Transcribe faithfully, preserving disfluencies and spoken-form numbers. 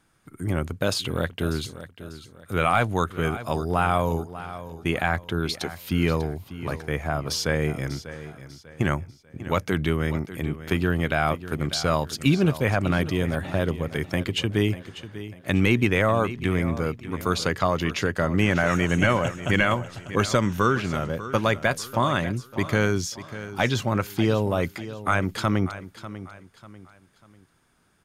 you know, the best directors that I've worked with allow the actors to feel like they have a say in, you know, what they're doing and figuring it out for themselves, even if they have an idea in their head of what they think it should be. And maybe they are doing the reverse psychology trick on me and I don't even know it, you know, or some version of it. But like, that's fine, because I just want to feel like I'm coming